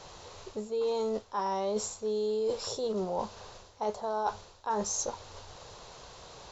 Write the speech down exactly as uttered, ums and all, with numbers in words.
Then I see him at once.